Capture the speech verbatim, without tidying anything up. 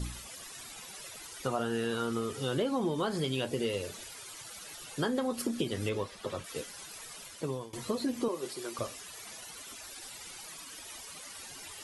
だからね、あの、いやレゴもマジで苦手で、何でも作っていいじゃん、レゴとかって。でも、そうすると別になんか、